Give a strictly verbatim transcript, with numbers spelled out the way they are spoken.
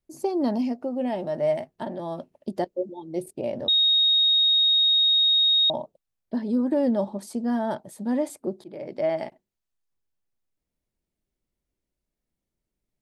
せんななひゃくぐらいまで、あの、いたと思うんですけれども、まあ夜の星が素晴らしく綺麗で、